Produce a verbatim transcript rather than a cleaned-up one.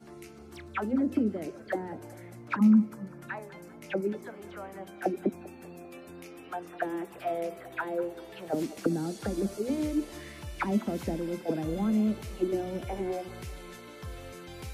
I'm gonna say this, that um, I, I recently joined a, a, a months back, and I, you know, from the outside looking in, I felt that it was what I wanted, you know, and